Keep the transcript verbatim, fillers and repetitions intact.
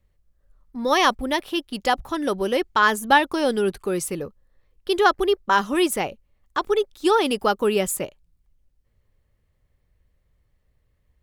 মই আপোনাক সেই কিতাপখন ল'বলৈ পাঁচবাৰকৈ অনুৰোধ কৰিছিলোঁ কিন্তু আপুনি পাহৰি যায়। আপুনি কিয় এনেকুৱা কৰি আছে?